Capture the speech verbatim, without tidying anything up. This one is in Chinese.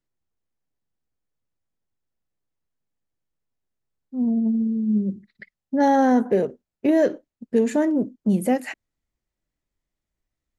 嗯，那比如，因为比如说你你在看。